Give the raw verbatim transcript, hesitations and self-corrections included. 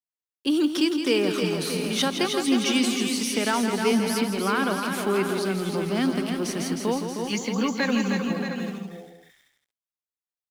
Em que termos? Já temos indícios se será um governo similar ao que foi dos anos noventa que você citou? Esse grupo era um grupo